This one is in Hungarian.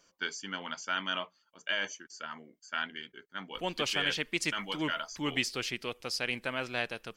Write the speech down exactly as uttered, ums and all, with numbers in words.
Simeone számára az első számú szárnyvédők. Nem volt pontosan, Piqué, és egy picit túl, túlbiztosította, szerintem ez lehetett a